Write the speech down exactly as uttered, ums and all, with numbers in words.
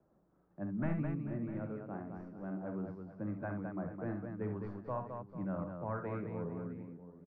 And many, many other times when I was spending time with my friends, they would stop in a party or